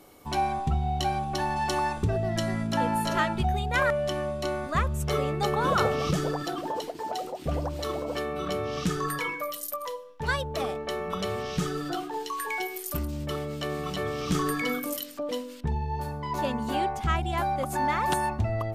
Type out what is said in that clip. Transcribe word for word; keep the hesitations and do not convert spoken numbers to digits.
It's time to clean up. Let's clean the wall. Wipe it. Can you tidy up this mess?